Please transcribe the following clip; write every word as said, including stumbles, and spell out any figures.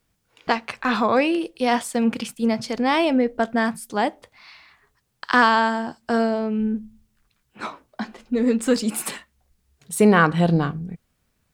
Tak ahoj, já jsem Kristýna Černá, je mi patnáct let a um, no a teď nevím, co říct. Jsi nádherná.